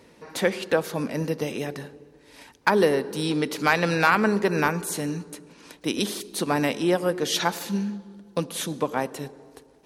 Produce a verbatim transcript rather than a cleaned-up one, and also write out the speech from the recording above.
Töchter vom Ende der Erde, alle, die mit meinem Namen genannt sind, die ich zu meiner Ehre geschaffen und zubereitet